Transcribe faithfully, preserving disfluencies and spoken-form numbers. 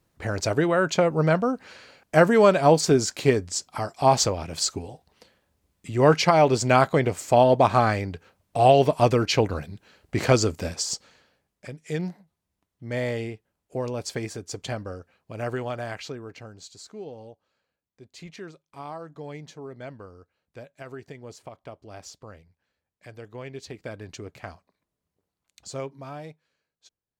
parents everywhere to remember. Everyone else's kids are also out of school. Your child is not going to fall behind all the other children because of this. And in May, or let's face it, September, when everyone actually returns to school, the teachers are going to remember that everything was fucked up last spring, and they're going to take that into account. So my